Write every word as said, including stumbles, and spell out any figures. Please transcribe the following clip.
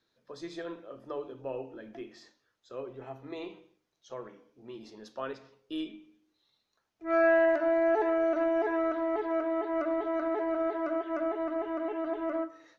position of note above like this. So you have mi, sorry, mi is in Spanish, y,